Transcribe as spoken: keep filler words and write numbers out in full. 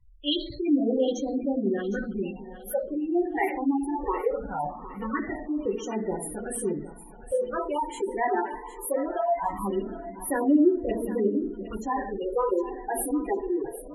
एक ते नऊ वर्षांच्या मुलांमध्ये सक्रिय व्यायामाचा प्रादुर्भाव दहा टक्केपेक्षा जास्त असेल तेव्हा त्या क्षेत्राला समुदाय आधारित सामूहिक प्रतिबंधित उपचार केले जावे असे त्यात